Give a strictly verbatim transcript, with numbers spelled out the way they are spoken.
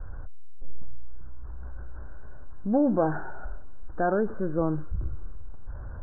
Буба, второй сезон.